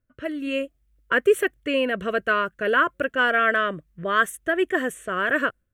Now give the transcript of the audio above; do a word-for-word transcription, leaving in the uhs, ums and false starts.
साफल्ये अतिसक्तेन भवता कलाप्रकाराणां वास्तविकः सारः